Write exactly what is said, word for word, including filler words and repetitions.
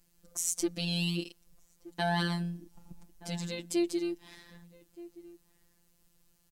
to be um do do do do do